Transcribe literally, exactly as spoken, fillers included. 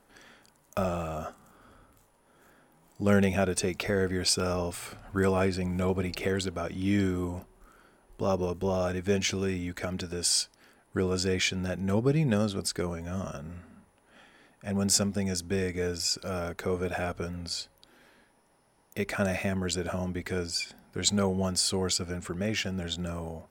uh, learning how to take care of yourself, realizing nobody cares about you, blah, blah, blah. And eventually you come to this realization that nobody knows what's going on. And when something as big as uh, COVID happens, it kind of hammers it home because there's no one source of information. There's no